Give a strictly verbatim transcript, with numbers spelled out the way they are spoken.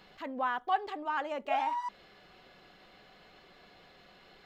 ธันวาต้นธันวาเลยอะแก